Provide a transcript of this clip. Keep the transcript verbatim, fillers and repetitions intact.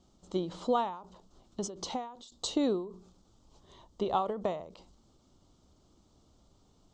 the flap is attached to the outer bag.